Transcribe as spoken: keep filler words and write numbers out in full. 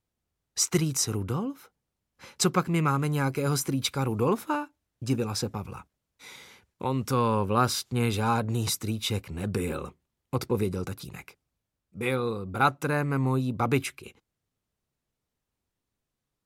Strýc Rudolf? Co pak my máme nějakého strýčka Rudolfa? Divila se Pavla. On to vlastně žádný strýček nebyl, odpověděl tatínek. Byl bratrem mojí babičky.